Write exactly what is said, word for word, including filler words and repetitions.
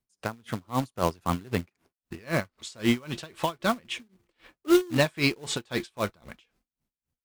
Damage from harm spells if I'm living. Yeah, so you only take five damage. Ooh. Neffy also takes five damage.